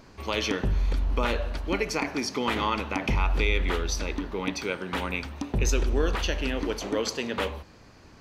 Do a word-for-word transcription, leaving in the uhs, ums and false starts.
Pleasure. But what exactly is going on at that cafe of yours that you're going to every morning? Is it worth checking out what's roasting about